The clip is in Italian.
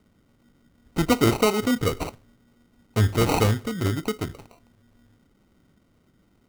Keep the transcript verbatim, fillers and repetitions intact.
Tutto questo ha avuto un prezzo. Un costante delicatezza.